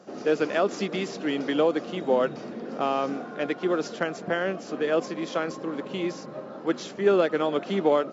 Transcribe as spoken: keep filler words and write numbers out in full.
There's an L C D screen below the keyboard, um, and the keyboard is transparent, so the L C D shines through the keys, which feel like a normal keyboard,